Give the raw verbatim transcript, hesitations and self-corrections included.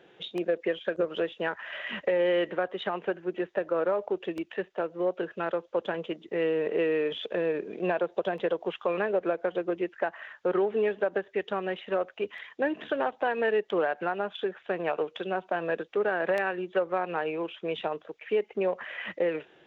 szczęśliwe pierwszego września dwa tysiące dwudziestego roku, czyli trzysta złotych na rozpoczęcie, na rozpoczęcie roku szkolnego dla każdego dziecka, również zabezpieczone środki. No i trzynasta emerytura dla naszych seniorów. trzynasta emerytura realizowana już w miesiącu kwietniu.